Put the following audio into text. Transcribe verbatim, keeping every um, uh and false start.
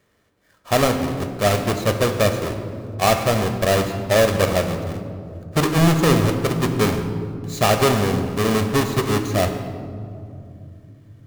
حالانکہ اس کار کی سفلتا سے آشا نے پرائز اور بڑھا دی تھی۔ پھر انیس سو انہتر کی فلم ساجن میں دونوں پھر سے ایک ساتھ